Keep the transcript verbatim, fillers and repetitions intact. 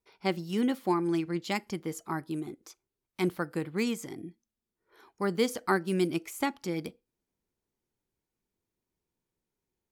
have uniformly rejected this argument, and for good reason. Were this argument accepted,